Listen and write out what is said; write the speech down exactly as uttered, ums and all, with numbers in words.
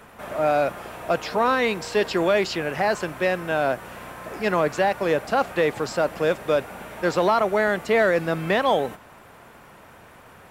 uh, a trying situation. It hasn't been, uh, you know, exactly a tough day for Sutcliffe, but there's a lot of wear and tear in the mental